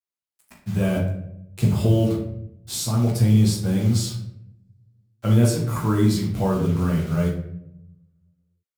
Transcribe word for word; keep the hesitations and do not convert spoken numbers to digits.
that can hold simultaneous things. I mean, that's a crazy part of the brain, right?